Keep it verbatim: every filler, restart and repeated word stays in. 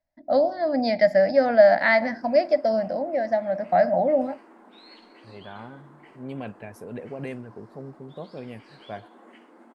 Uống nhiều trà sữa vô là ai không ghét cho tôi, tôi uống vô xong rồi tôi khỏi ngủ luôn á. Thì đó, nhưng mà trà sữa để qua đêm thì cũng không không tốt đâu nha. Và